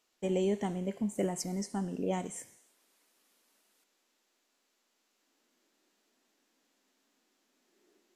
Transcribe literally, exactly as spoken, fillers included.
He leído también de constelaciones familiares.